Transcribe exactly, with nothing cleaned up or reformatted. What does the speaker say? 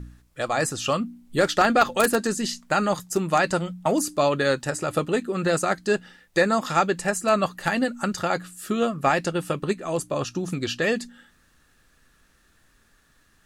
Wer weiß es schon? Jörg Steinbach äußerte sich dann noch zum weiteren Ausbau der Tesla-Fabrik und er sagte, dennoch habe Tesla noch keinen Antrag für weitere Fabrikausbaustufen gestellt.